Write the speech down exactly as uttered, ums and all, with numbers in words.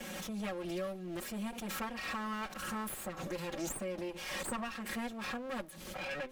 هي واليوم في هيك فرحة خاصة بهالرسالة. صباح الخير محمد.